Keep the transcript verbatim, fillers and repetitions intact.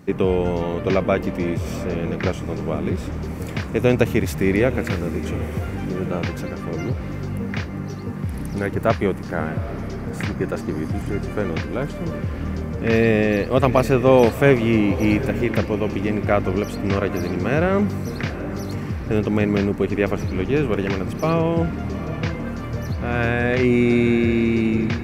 Το, το λαμπάκι της ε, νεκράς όταν το βάλεις. Εδώ είναι τα χειριστήρια, κάτσε να τα δείξω, δεν τα δείξα καθόλου. Είναι αρκετά ποιοτικά στην κατασκευή τους, έτσι φαίνονται τουλάχιστον. Ε, όταν πας εδώ φεύγει η ταχύτητα από εδώ, πηγαίνει κάτω, βλέπεις την ώρα και την ημέρα. Εδώ είναι το main menu που έχει διάφορες επιλογές, βαριέμαι να τις πάω. Ε, η